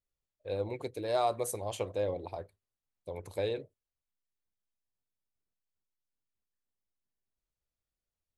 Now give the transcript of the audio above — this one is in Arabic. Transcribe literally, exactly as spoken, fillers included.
آه، ممكن تلاقيه قعد مثلا عشر دقايق ولا حاجة. انت متخيل؟